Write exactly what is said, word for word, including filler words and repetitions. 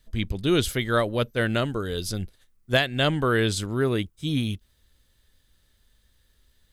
people do is figure out what their number is, and that number is really key.